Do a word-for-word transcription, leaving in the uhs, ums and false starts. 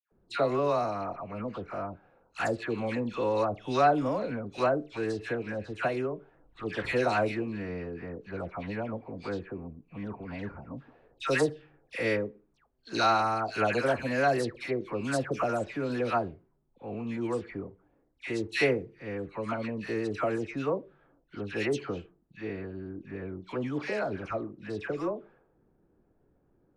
debido a, a, bueno, pues a, a este momento actual, ¿no? En el cual puede ser necesario proteger a alguien de, de, de la familia, ¿no? Como puede ser un, un hijo o una hija, ¿no? Entonces, eh, la, la regla general es que con una separación legal o un divorcio que esté eh, formalmente establecido, los derechos del, del cónyuge, al dejar de serlo,